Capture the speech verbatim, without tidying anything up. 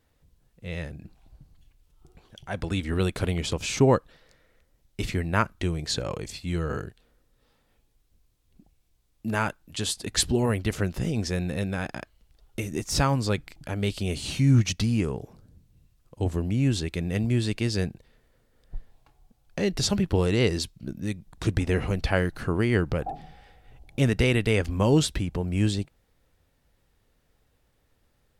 And I believe you're really cutting yourself short if you're not doing so, if you're not just exploring different things. And, and I, it, it sounds like I'm making a huge deal over music, and, and music isn't, and to some people it is, it could be their entire career, but in the day-to-day of most people, music